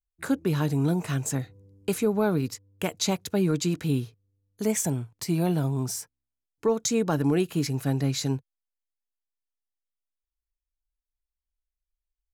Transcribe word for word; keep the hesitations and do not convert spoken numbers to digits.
Could be hiding lung cancer. If you're worried, get checked by your G P. Listen to your lungs. Brought to you by the Marie Keating Foundation.